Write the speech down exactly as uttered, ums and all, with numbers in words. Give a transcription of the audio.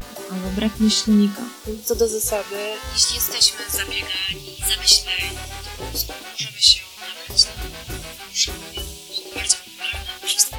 albo brak myślnika. Co do zasady, jeśli jesteśmy zabiegani i zamyśleni, to po prostu możemy się nabrać na fałszywą wiadomość. Bardzo popularne wszystko